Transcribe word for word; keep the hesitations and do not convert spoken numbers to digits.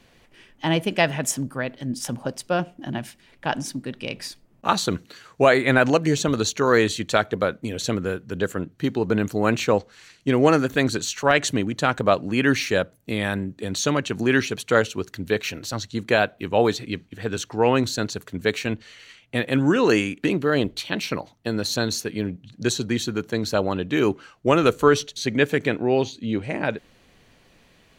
And I think I've had some grit and some chutzpah, and I've gotten some good gigs. Awesome. Well, and I'd love to hear some of the stories. You talked about, you know, some of the, the different people who have been influential. You know, one of the things that strikes me, we talk about leadership, and and so much of leadership starts with conviction. It sounds like you've got, you've always, you've, you've had this growing sense of conviction, and, and really being very intentional in the sense that, you know, this is these are the things I want to do. One of the first significant roles you had